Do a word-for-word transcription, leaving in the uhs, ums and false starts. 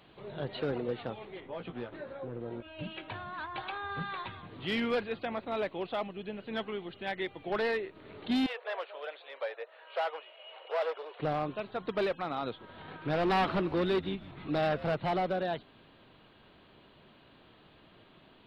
अच्छे होने भाई साहब, बहुत शुक्रिया, मेहरबानी जी। व्यूअर्स, इस टाइम असल एक और साहब मौजूद हैं, नसीम को भी पूछते हैं कि पकौड़े की इतने मशहूर हैं नसीम भाई दे। शाह जी वालेकुम सलाम सर, सबसे पहले अपना नाम दसो। मेरा नाम अखन गोले जी, मैं थरसाला दा रहा।